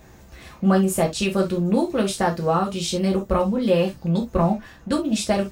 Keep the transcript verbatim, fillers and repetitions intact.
Uma iniciativa do Núcleo Estadual de Gênero Pró Mulher, NUPROM, do Ministério